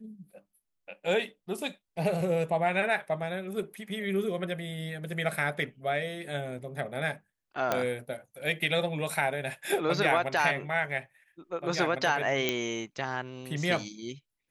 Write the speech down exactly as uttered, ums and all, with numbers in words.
เอ้ยรู้สึกเออประมาณนั้นแหละประมาณนั้นรู้สึกพี่พี่รู้สึกว่ามันจะมีมันจะมีราคาติดไว้เออตรงแถวนั้นน่ะเออเออแต่แต่เอ้ยกินแล้วต้องรู้ราคาด้วยนะ รู้ บางสึอย่างมันแพกว่าจานงมากไงบางรู้สึกอย่างมันจะเป็นว่าจานไอจานสีพรีเมียม